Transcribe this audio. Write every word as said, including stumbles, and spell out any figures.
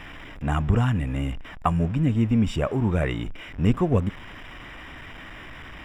na mbura nene amu nginya gĩthimi cia ũrugarĩ nĩ ikũgwa